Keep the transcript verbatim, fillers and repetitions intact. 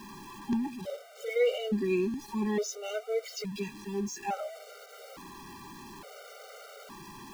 Very angry, orders Mavericks to get Vince out.